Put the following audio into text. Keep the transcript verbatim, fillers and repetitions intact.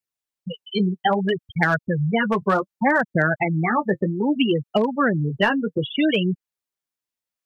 in Elvis' character never broke character, and now that the movie is over and they're done with the shooting,